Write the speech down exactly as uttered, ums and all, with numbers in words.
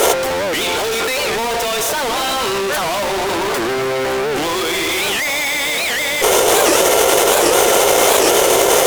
別去的我在心頭，回憶。